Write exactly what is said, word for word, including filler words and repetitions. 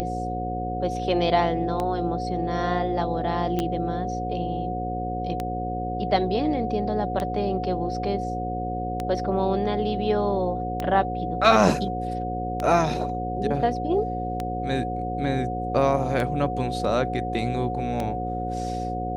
pues general, ¿no? Emocional, laboral y demás. Eh, eh, y también entiendo la parte en que busques pues como un alivio rápido. Ah, y, ah, ya. ¿Estás bien? Me, me, ah, es una punzada que tengo como